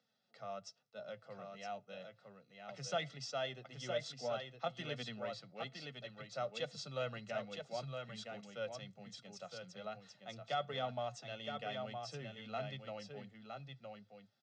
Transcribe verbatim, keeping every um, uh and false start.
cards that are currently out there. Are currently out I can there. safely say that the U S squad have delivered in recent weeks. Delivered in recent out Jefferson Lerma in game week one, who scored thirteen points against Aston Villa, and Gabriel Martinelli in game week two, who landed nine points.